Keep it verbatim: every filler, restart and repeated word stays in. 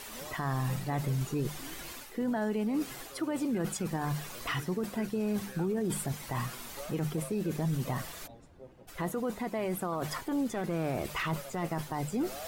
다라든지 그 마을에는 초가집 몇 채가 다소곳하게 모여 있었다. 이렇게 쓰이기도 합니다. 다소곳하다에서 첫 음절에 다자가 빠진